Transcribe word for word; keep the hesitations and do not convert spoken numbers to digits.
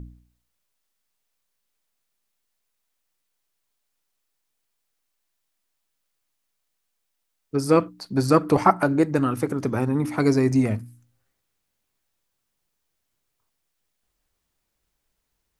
بالظبط بالظبط، وحقك جدا على فكرة تبقى اناني في حاجة زي دي يعني.